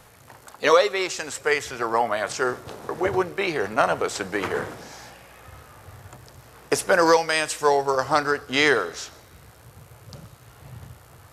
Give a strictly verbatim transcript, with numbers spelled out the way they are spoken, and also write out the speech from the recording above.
You know, aviation space is a romance, or, or we wouldn't be here. None of us would be here. It's been a romance for over a hundred years.